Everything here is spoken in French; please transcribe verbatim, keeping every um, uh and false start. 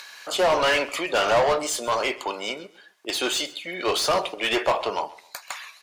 Entièrement inclus dans l'arrondissement éponyme et se situe au centre du département.